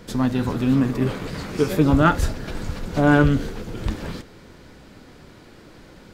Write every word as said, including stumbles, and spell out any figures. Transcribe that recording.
Some idea of what we're doing, maybe do a bit of thing on that. Um,